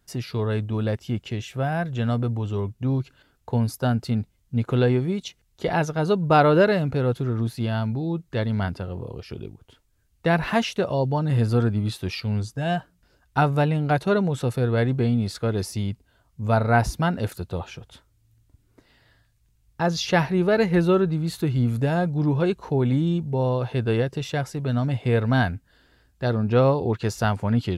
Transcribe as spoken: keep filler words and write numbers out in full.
شورای دولتی کشور جناب بزرگدوک کنستانتین نیکولایوویچ که از قضا برادر امپراتور روسیه هم بود در این منطقه واقع شده بود. در هشتم آبان هزار و دویست و شانزده اولین قطار مسافربری به این ایستگاه رسید و رسما افتتاح شد. از شهریور هزار و دویست و هفده گروه‌های کولی با هدایت شخصی به نام هرمن در اونجا ارکستر سمفونیک